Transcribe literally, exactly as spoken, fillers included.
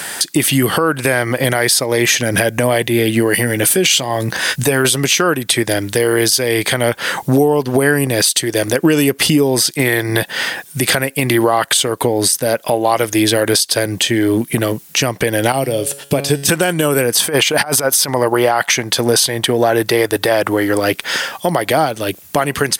If you heard them in isolation and had no idea you were hearing a Phish song, there's a maturity to them. There is a kind of world wariness to them that really appeals in the kind of indie rock circles that a lot of these artists tend to, you know, jump in and out of. But to, to then know that it's Phish, it has that similar reaction to listening to a lot of Day of the Dead, where you're like, oh my God, like Bonnie Prince